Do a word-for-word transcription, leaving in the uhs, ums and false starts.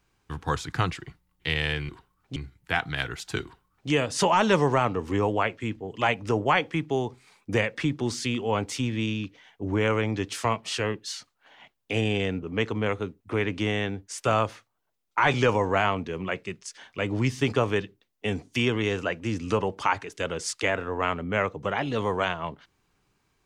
different parts of the country. And that matters too. Yeah, so I live around the real white people. Like the white people that people see on T V wearing the Trump shirts and the Make America Great Again stuff. I live around them. Like it's like we think of it in theory as like these little pockets that are scattered around America, but I live around